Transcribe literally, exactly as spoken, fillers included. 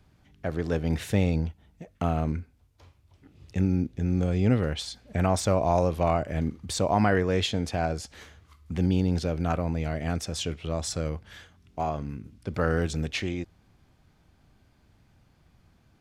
every living thing um, in in the universe, and also all of our and so all my relations has the meanings of not only our ancestors but also um, the birds and the trees.